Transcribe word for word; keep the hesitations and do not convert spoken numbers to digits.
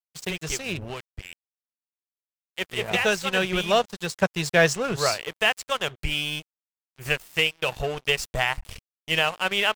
interesting to see. It would be. If, yeah. if because, you know, you be, would love to just cut these guys loose. Right. If that's going to be the thing to hold this back, you know, I mean, I'm